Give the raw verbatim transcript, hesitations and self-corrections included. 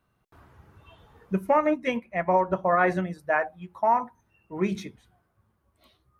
The funny thing about the horizon is that you can't reach it.